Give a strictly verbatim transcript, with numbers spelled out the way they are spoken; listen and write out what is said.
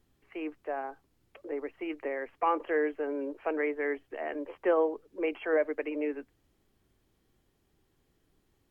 received uh, they received their sponsors and fundraisers, and still made sure everybody knew that